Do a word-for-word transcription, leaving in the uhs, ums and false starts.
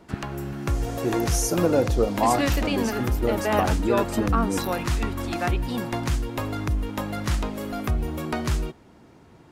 Beslutet innebär att jag som ansvarig utgivare inte